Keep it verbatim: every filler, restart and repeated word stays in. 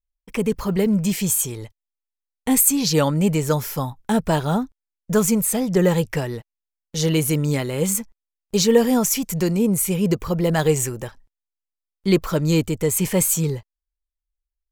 que des problèmes difficiles. Ainsi, j'ai emmené des enfants, un par un, dans une salle de leur école. Je les ai mis à l'aise et je leur ai ensuite donné une série de problèmes à résoudre. Les premiers étaient assez faciles.